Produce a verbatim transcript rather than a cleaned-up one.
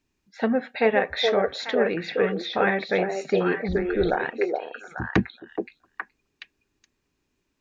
Some of Perac's short stories were inspired by his stay in the Gulag.